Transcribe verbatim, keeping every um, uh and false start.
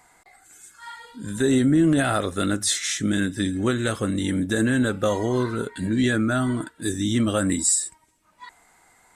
Daymi i ɛerrḍen ad skecmen deg wallaɣ n yimdanen abaɣur n ugama d yimɣan-is.